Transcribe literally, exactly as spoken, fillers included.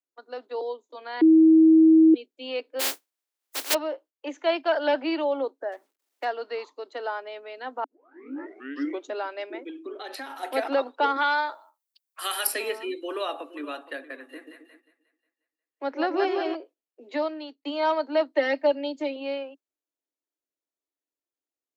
मतलब जो सुना है नीति एक मतलब इसका एक अलग ही रोल होता है कह लो देश को चलाने में ना, को चलाने में। बिल्कुल। अच्छा मतलब कहाँ हाँ हाँ सही है सही है, बोलो आप अपनी बात क्या कह रहे थे। मतलब जो नीतियां मतलब तय करनी चाहिए